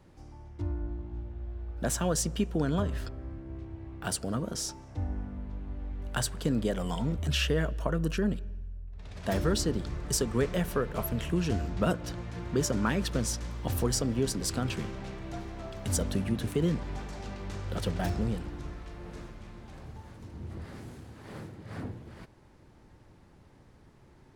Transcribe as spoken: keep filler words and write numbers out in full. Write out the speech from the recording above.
That's how I see people in life, as one of us, as we can get along and share a part of the journey. Diversity is a great effort of inclusion, but based on my experience of forty some years in this country, it's up to you to fit in. Doctor Baek Nguyen.